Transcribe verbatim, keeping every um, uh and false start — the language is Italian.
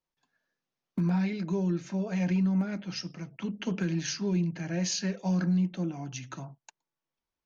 Ma il golfo è rinomato soprattutto per il suo interesse ornitologico.